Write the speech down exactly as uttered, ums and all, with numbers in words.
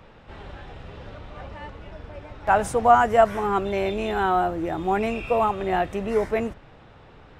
कल सुबह जब हमने मॉर्निंग को हमने टीवी ओपन